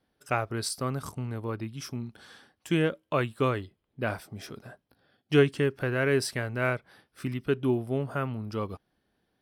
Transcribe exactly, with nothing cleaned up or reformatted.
قبرستان خانوادگیشون توی آیگای دفن می شدن. جایی که پدر اسکندر فیلیپ دوم هم اونجا بود.